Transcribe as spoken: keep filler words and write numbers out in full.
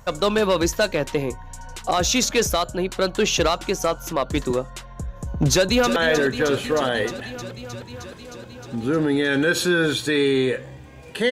शब्दों में भविष्यता कहते हैं, आशीष के साथ नहीं परंतु शराब के साथ समापित हुआ। यदि हम just right. Zooming in, this is the